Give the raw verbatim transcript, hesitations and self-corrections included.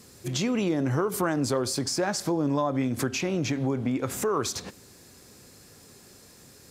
If Judy and her friends are successful in lobbying for change, it would be a first.